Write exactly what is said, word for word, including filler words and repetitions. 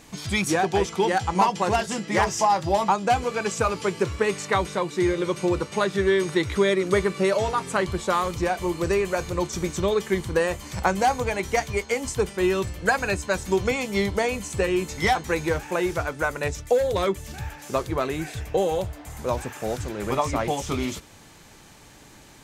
Street yeah, the Bus Club, yeah, Mount, Mount Pleasant, Pleasant the yes. five one. And then we're going to celebrate the big Scouse house here in Liverpool with the pleasure rooms, the aquarium, Wigan Pier, all that type of sounds, yeah. We're with Ian Redmond, Ultrabeats and all the crew for there. And then we're going to get you into the field, Reminisce Festival, me and you, main stage, yeah. and bring you a flavour of Reminisce, all out, without your wellies, or without a Portaloo. Without your Portaloos.